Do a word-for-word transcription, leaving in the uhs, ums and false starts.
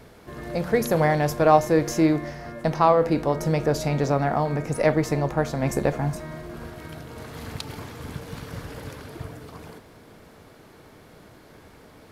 Increase awareness, but also to empower people to make those changes on their own, because every single person makes a difference.